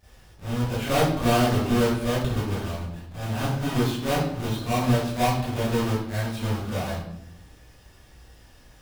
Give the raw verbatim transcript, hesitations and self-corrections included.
And with a sharp cry, the bird fell to the ground, and after he was struck, his comrades flocked together with answering cry.